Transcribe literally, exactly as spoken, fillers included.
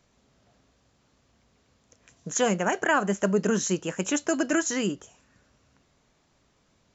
джой давай правда с тобой дружить я хочу чтобы дружить